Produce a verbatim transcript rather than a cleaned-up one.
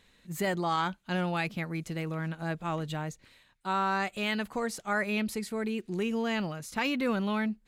Zedlaw. I don't know why I can't read today, Lauren. I apologize. Uh, and, of course, our A M six forty legal analyst. How you doing, Lauren?